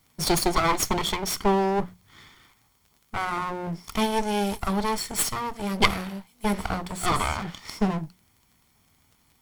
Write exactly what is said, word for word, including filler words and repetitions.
just as I was finishing school. Um, are you the older sister or the younger? You're the older sister. Older.